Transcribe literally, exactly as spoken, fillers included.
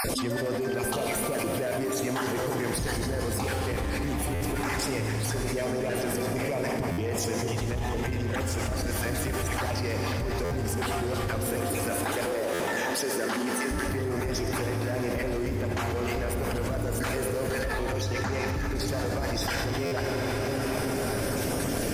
Nie młody dla stali dla wiecznie mamy powiem szczerze rozjechę nic nie wyraźnie przebijały razy z oddychanych powietrze milimetry, milimetry ważne sensje w składzie to nie zwykły tam serce zaskakane przez ambicje zbyt wielu mierzy, które dla niewielu i tam mało nie nas doprowadza z gwiazdą rośnie gniew, rozczarowanie światło nie